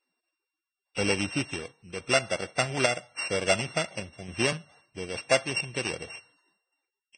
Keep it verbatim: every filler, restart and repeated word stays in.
El edificio, de planta rectangular, se organiza en función de dos patios interiores.